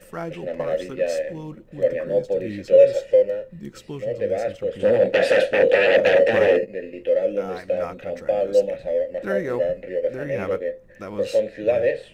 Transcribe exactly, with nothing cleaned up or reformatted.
fragile parts that explode with the greatest of ease. The explosions of this is working. I'm not going to try this. There you go. There you have it. That was